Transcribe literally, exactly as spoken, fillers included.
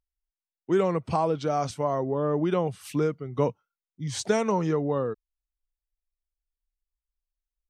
We don't apologize for our word. We don't flip and go. You stand on your word.